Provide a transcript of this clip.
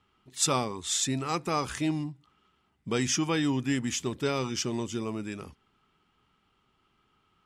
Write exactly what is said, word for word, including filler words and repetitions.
צר, שנאת האחים ביישוב היהודי בשנותיה הראשונות של המדינה.